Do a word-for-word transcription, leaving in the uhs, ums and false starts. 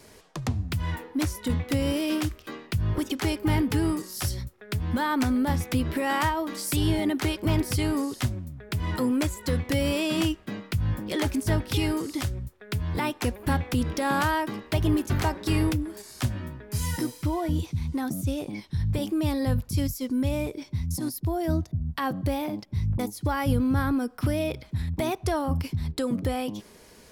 Mister Big, with your big man boots, Mama must be proud to see you in a big man suit. Oh, Mister Big, you're looking so cute, like a puppy dog, begging me to fuck you. Good boy, now sit, big man love to submit. So spoiled, I bet, that's why your mama quit. Bad dog, don't beg.